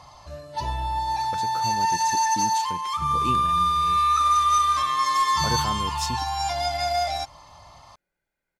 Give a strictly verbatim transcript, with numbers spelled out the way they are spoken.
Og så kommer det til udtryk på en eller anden måde. Og det rammer jo tit